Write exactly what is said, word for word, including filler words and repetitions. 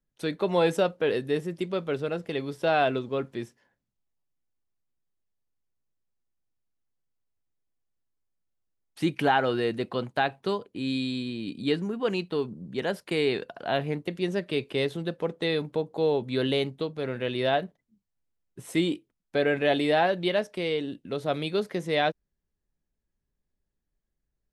Soy como esa, per- de ese tipo de personas que le gusta los golpes. Sí, claro, de, de contacto y, y es muy bonito. Vieras que la gente piensa que, que es un deporte un poco violento, pero en realidad, sí, pero en realidad vieras que el- los amigos que se hacen